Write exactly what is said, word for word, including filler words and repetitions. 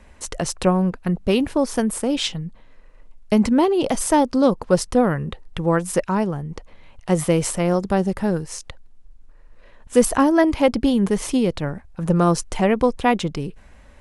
a strong and painful sensation, and many a sad look was turned towards the island as they sailed by the coast. This island had been the theatre of the most terrible tragedy